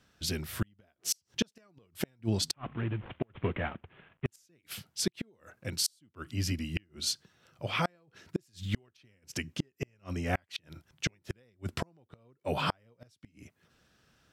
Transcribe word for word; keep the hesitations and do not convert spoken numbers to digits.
and free bets. Just download FanDuel's top-rated sportsbook app. It's safe, secure, and super easy to use. Ohio, this is your chance to get in on the action. Join today with promo code Ohio S B.